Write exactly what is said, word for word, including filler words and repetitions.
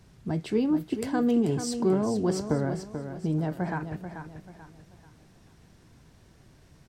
My dream of becoming a squirrel whisperer may never happen.